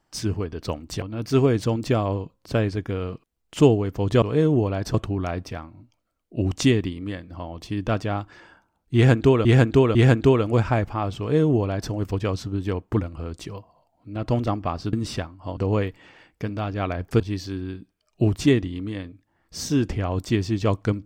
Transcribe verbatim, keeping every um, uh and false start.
智慧的宗教。那智慧宗教在这个作为佛教，诶我来抽图来讲五戒里面、哦、其实大家也很多人也很多人也很多人会害怕说，诶我来成为佛教是不是就不能喝酒？那通常法师分享、哦、都会跟大家来分析，是五戒里面四条戒是叫根